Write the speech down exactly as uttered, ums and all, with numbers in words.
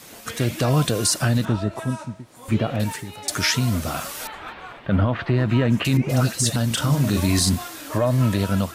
dauerte es einige Sekunden, bis wieder einfiel, was geschehen war. Dann hoffte er wie ein Kind, es sei ein Traum gewesen. Ron wäre noch